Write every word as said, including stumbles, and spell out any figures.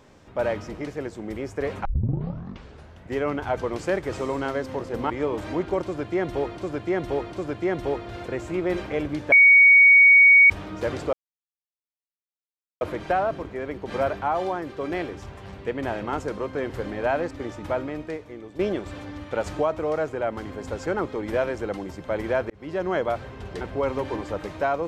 para exigir se le suministre. Dieron a conocer que solo una vez por semana, periodos muy cortos de tiempo, cortos de tiempo, cortos de tiempo, reciben el vital. Se ha visto afectada porque deben comprar agua en toneles. Temen además el brote de enfermedades, principalmente en los niños. Tras cuatro horas de la manifestación, autoridades de la Municipalidad de Villanueva, de acuerdo con los afectados,